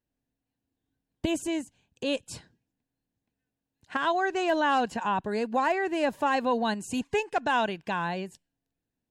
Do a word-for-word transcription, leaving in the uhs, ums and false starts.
This is it. How are they allowed to operate? Why are they a five oh one c? Think about it, guys.